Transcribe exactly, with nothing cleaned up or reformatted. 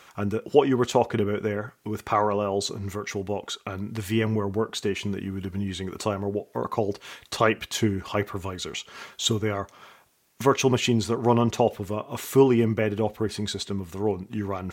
And that what you were talking about there with Parallels and VirtualBox and the VMware workstation that you would have been using at the time are what are called Type two hypervisors. So they are virtual machines that run on top of a, a fully embedded operating system of their own. You ran